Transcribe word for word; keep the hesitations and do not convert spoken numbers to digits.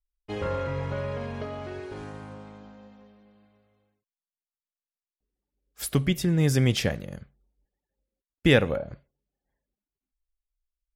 Вступительные замечания. Первое.